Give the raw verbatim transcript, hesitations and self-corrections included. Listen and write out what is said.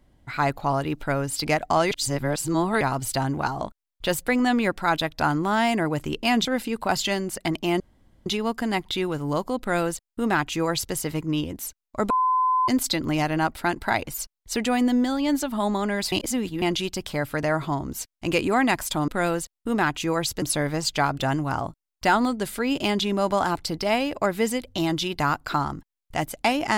high-quality pros to get all your small jobs done well. Just bring them your project online or with the answer a few questions, and Angie will connect you with local pros who match your specific needs, or instantly at an upfront price. So join the millions of homeowners who use Angie to care for their homes and get your next home pros who match your service job done well. Download the free Angie mobile app today or visit Angie dot com. That's A